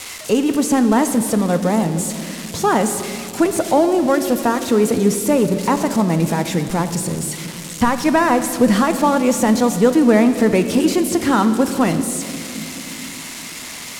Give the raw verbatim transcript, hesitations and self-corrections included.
eighty percent less than similar brands. Plus, Quince only works with factories that use safe and ethical manufacturing practices. Pack your bags with high-quality essentials you'll be wearing for vacations to come with Quince.